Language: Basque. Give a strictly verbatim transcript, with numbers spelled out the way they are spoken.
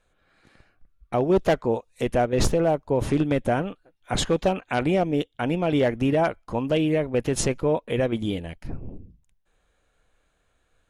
Hauetako eta bestelako filmetan, askotan animaliak dira kondairak betetzeko erabilienak.